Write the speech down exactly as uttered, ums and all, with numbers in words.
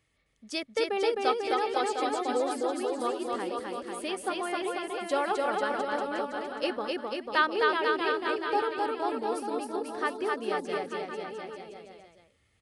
ଯେତେବେଳେ ଦକ୍ଷିଣ ପଶ୍ଚିମ ମୌସୁମୀ ବହିଥାଏ ସେ ସମୟରେ ଜଳ ପ୍ରବାହ ଏବଂ ତାମିଲନାଡୁରେ ଉତ୍ତର ପୂର୍ବ ମୌସୁମୀକୁ ଖାଦ୍ୟ ଦିଆଯାଏ।